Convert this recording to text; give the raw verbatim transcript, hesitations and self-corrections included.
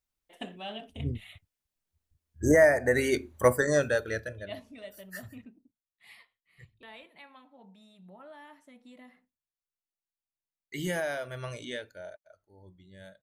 Kelihatan banget ya. Hmm. Iya, dari profilnya udah kelihatan kan. Iya, kelihatan banget. Lain emang hobi bola, saya kira. Iya, memang iya Kak. Aku hobinya